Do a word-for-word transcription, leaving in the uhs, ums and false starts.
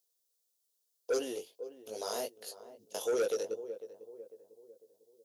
قولي انا معاك، اخويا كده كده.